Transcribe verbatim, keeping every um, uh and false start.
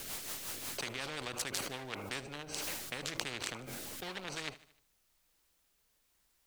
Together, let's explore what business, education, organization,